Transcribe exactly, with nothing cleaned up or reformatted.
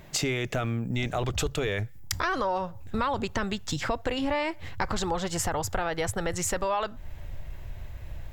Či je tam, nie, alebo čo to je? Áno, malo by tam byť ticho pri hre, akože môžete sa rozprávať jasne medzi sebou, ale